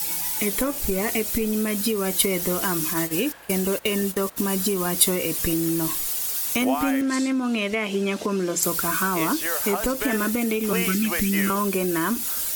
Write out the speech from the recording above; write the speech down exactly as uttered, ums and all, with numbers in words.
Ethiopia e piny ma ji wacho e dho Amharic kendo en dhok ma ji wacho e pinyno. En piny mane mong'ere ahinya kuom loso kahawa. Ethiopia ma bende iluongo ni piny maonge nam